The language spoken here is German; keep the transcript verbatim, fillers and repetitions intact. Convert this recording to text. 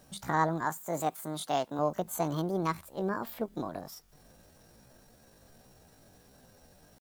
Strahlung auszusetzen, stellt Moritz sein Handy nachts immer auf Flugmodus.